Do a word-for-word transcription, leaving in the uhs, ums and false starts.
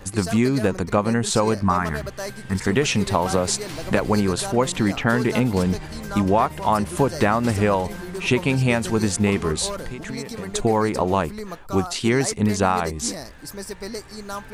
the view that the governor so admired, and tradition tells us that when he was forced to return to England, he walked on foot down the hill, shaking hands with his neighbors, Patriot and Tory alike, with tears in his eyes.